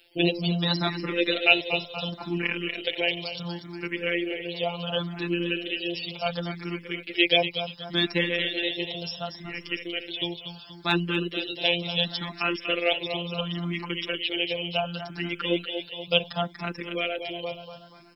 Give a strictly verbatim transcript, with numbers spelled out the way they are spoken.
በርካታ ተግባራት